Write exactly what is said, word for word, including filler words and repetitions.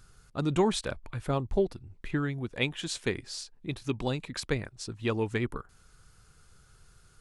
On the doorstep, I found Polton peering with anxious face into the blank expanse of yellow vapor.